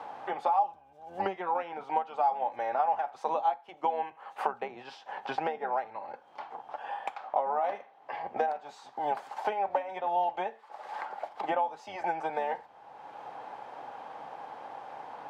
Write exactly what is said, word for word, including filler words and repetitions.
So I'll make it rain as much as I want, man. I don't have to sell it. I keep going for days. Just, just make it rain on it. All right. Then I just, you know, finger bang it a little bit. Get all the seasonings in there.